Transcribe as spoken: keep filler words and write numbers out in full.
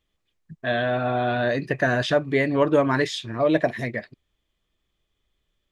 آه انت كشاب يعني برضه، معلش هقول لك على حاجه.